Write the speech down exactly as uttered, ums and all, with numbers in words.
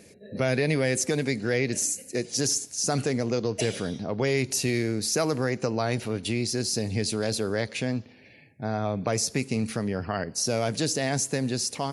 But anyway, it's going to be great. It's it's just something a little different, a way to celebrate the life of Jesus and his resurrection uh, by speaking from your heart. So I've just asked them, just talk.